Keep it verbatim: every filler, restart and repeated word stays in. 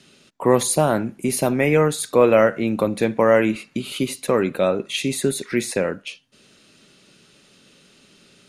Crossan is a major scholar in contemporary historical Jesus research.